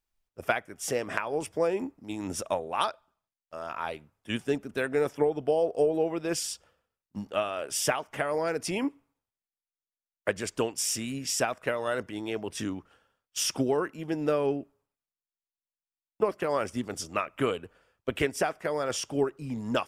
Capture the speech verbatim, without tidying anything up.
The fact that Sam Howell's playing means a lot. Uh, I do think that they're going to throw the ball all over this uh, South Carolina team. I just don't see South Carolina being able to score, even though North Carolina's defense is not good. But can South Carolina score enough